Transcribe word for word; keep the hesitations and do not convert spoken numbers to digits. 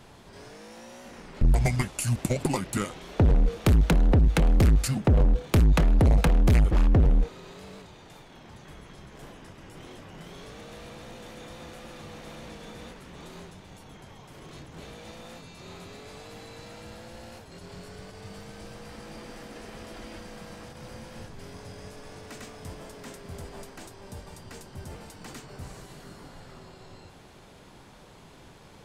I'ma make you pump like that. You.